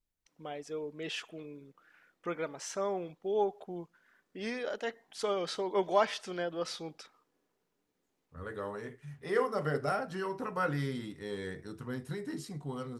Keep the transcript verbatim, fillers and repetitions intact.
mas eu mexo com programação um pouco e até sou, sou, eu gosto, né, do assunto. É legal. E- Eu, na verdade, eu trabalhei, eh, eu trabalhei trinta e cinco anos